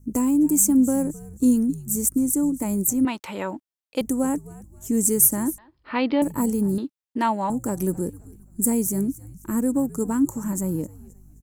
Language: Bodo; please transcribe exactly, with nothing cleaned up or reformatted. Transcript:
दाइन दिसेम्बर इं जिस्निजौ दाइनजि मायथाइयाव, एडवार्ड ह्युजेसआ हायदर आलीनि नाउआव गाग्लोबो, जायजों आरोबाव गोबां खहा जायो।